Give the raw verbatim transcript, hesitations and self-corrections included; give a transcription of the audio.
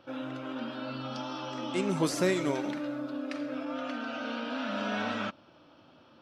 این حسین و